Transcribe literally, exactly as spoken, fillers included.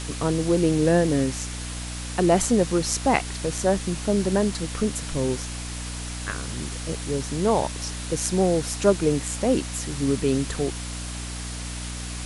unwilling learners, a lesson of respect for certain fundamental principles, and it was not the small struggling states who were being taught